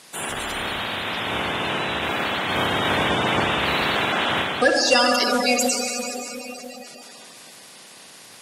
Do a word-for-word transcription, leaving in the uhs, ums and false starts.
Cliff Jones introduced